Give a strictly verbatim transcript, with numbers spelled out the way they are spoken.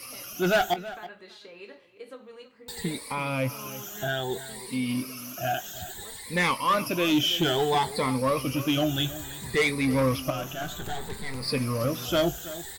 Does that out of the shade? It's a really pretty T I L E S. Now, on today's show, Locked On Royals, which is the only daily Royals podcast about the Kansas City Royals. So,